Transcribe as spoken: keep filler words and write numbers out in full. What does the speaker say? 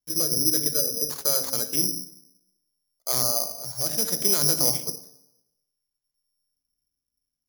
مجهولة كده بقالها سنتين. آه، هو إحنا شاكين إن عندها توحد.